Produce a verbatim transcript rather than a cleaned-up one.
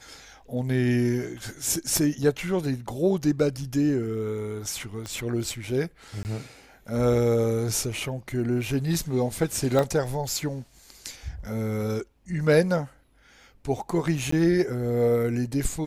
On est, c'est, c'est, il y a toujours des gros débats d'idées euh, sur sur le sujet, mmh. euh, sachant que l'eugénisme, en fait, c'est l'intervention euh, humaine pour corriger euh, les défauts